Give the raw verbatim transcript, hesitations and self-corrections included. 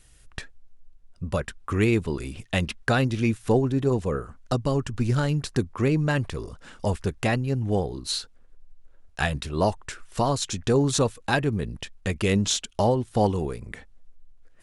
but gravely and kindly folded over about behind the grey mantle of the canyon walls, and locked fast doors of adamant against all following.